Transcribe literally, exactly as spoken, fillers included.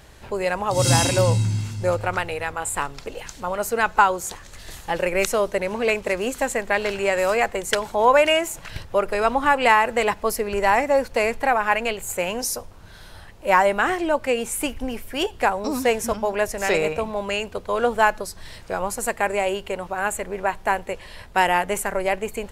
pudiéramos abordarlo de otra manera más amplia. Vámonos a una pausa. Al regreso tenemos la entrevista central del día de hoy. Atención jóvenes, porque hoy vamos a hablar de las posibilidades de ustedes trabajar en el censo. Además, lo que significa un uh-huh. censo poblacional sí. en estos momentos, todos los datos que vamos a sacar de ahí que nos van a servir bastante para desarrollar distintas